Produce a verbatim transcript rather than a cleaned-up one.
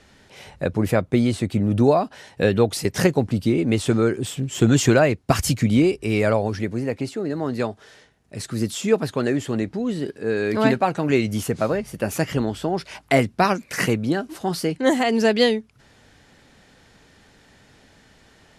pour lui faire payer ce qu'il nous doit. Euh, donc c'est très compliqué, mais ce, ce, ce monsieur-là est particulier. Et alors je lui ai posé la question, évidemment, en disant... Est-ce que vous êtes sûr? Parce qu'on a eu son épouse euh, qui ouais. ne parle qu'anglais. Il dit, c'est pas vrai, c'est un sacré mensonge. Elle parle très bien français. Elle nous a bien eu.